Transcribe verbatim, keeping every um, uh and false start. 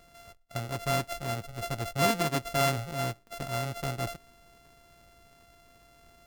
Andererseits, äh, das hat das Neugierig sein, äh, zu einem, dass